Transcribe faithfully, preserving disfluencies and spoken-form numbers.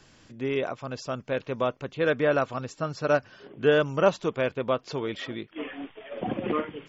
د افغانستان په ارتباط په تیره بیا له افغانستان سره د مرستو په ارتباط څه ویل شوي؟